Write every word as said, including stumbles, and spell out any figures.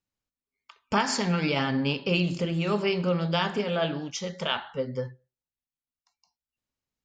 Passano gli anni e il trio vengono dati alla luce Trapped.